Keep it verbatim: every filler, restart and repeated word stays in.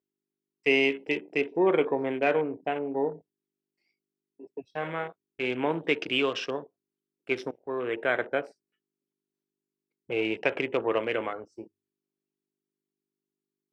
Te te te puedo recomendar un tango que se llama, eh, Monte Criollo, que es un juego de cartas, eh, y está escrito por Homero Mansi.